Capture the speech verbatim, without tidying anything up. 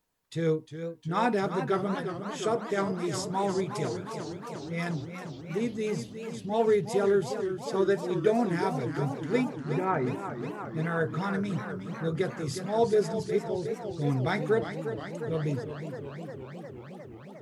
to, to not have the government shut down these small retailers and leave these small retailers so that we don't have a complete dive in our economy. We'll get these small business people going bankrupt. They'll be